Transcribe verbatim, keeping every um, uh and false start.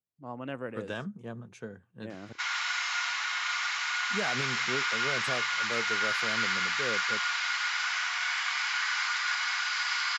Well, whenever it For is. For them? Yeah, I'm not sure. It, yeah. Yeah, I mean, we're, we're going to talk about the referendum in a bit, but